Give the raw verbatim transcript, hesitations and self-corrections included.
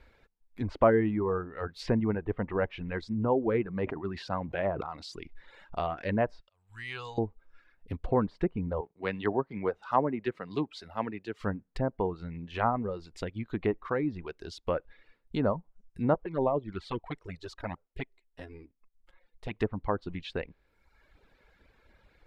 inspire you or, or send you in a different direction. There's no way to make it really sound bad, honestly. Uh, and that's a real important sticking note when you're working with how many different loops and how many different tempos and genres. It's like you could get crazy with this, but you know, nothing allows you to so quickly just kind of pick and take different parts of each thing.